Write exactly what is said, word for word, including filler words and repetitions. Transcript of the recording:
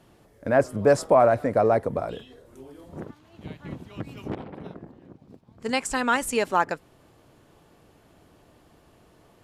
And that's the best part I think I like about it. The next time I see a flock of